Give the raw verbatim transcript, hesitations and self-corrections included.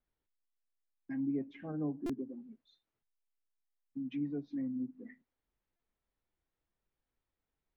and the eternal good of others. In Jesus' name we pray.